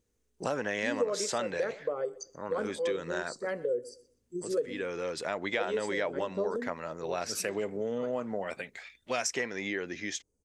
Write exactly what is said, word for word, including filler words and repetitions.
eleven a m on a Sunday. I don't know who's doing that. Let's veto those. Uh, we got. I know we got one more coming up. The last. Say we have one more. I think. Last game of the year, the Houston